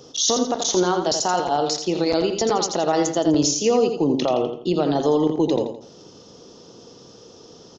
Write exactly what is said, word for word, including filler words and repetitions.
Són personal de sala els qui realitzen els treballs d'admissió i control, i venedor locutor.